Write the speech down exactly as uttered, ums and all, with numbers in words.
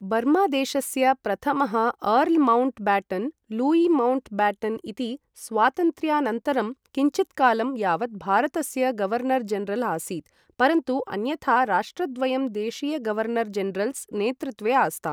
बर्मादेशस्य प्रथमः अर्ल् mount ब्याटन्, लूयी mount ब्याटन् इति स्वातन्त्र्यानन्तरं किञ्चित्कालं यावत् भारतस्य गवर्नर् जनरल् आसीत्, परन्तु अन्यथा राष्ट्रद्वयं देशीय गवर्नर् जनरल्स् नेतृत्वे आस्ताम्।